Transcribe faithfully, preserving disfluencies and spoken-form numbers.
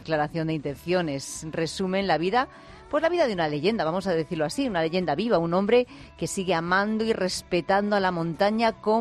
Declaración de intenciones resumen la vida, pues la vida de una leyenda, vamos a decirlo así, una leyenda viva, un hombre que sigue amando y respetando a la montaña como